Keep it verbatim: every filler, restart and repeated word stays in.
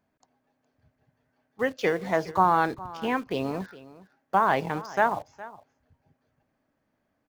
Richard has gone camping by himself.